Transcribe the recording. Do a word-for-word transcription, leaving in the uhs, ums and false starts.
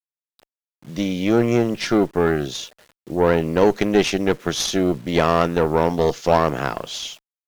The Union troopers were in no condition to pursue beyond the Rummel farmhouse.